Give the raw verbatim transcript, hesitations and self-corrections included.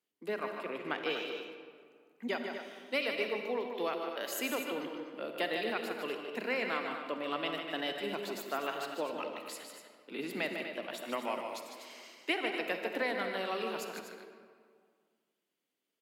verrokkiryhmä ei. Ja neljän viikon kuluttua sidotun käden lihakset oli treenaamattomilla menettäneet lihaksistaan lähes kolmanneksen. Eli siis merkittävästi. No varmasti. Tervettä kättä treenanneilla lihas...